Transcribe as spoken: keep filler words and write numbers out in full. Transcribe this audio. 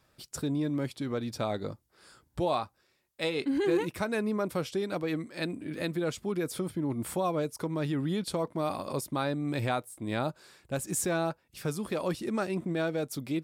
ich trainieren möchte über die Tage. Boah, ey, ich kann ja niemand verstehen, aber eben entweder spult jetzt fünf Minuten vor, aber jetzt kommt mal hier Real Talk mal aus meinem Herzen, ja. Das ist ja, ich versuche ja euch immer irgendeinen Mehrwert zu, ge-